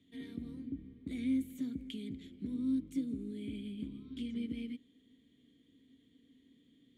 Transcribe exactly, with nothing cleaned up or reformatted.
I want less talking, more doing. Give me, baby.